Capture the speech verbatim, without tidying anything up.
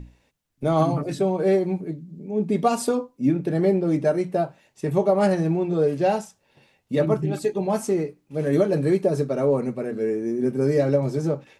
No, es un, eh, un tipazo y un tremendo guitarrista. Se enfoca más en el mundo del jazz. Y aparte no Ujú. sé cómo hace. Bueno, igual la entrevista va a ser para vos, no para él, pero el otro día hablamos de eso.